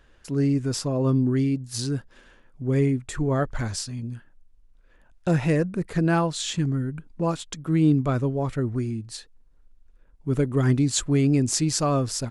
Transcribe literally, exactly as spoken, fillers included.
The solemn reeds waved to our passing. Ahead the canal shimmered, blotched green by the water weeds. With a grindy swing and seesaw of